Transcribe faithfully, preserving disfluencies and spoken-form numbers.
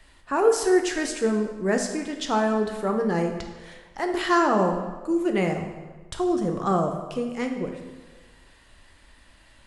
How Sir Tristram rescued a child from a knight, and how Gouvernail told him of King Anguish.